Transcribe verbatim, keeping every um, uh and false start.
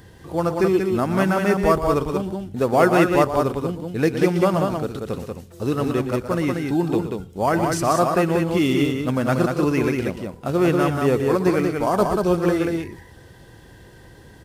கோணத்தில் நம்மை நாமே பார்ப்பதற்கும் இந்த வாழ்வை பார்ப்பதற்கும் இலக்கியம் தான் நமக்கு கற்றுத்தரும். அது நம்முடைய கற்பனையை தூண்டும், வாழ்வின் சாரத்தை நோக்கி நம்மை நகர்த்துவது இலக்கியம். ஆகவே நம்முடைய குழந்தைகளை பாட புத்தகங்களை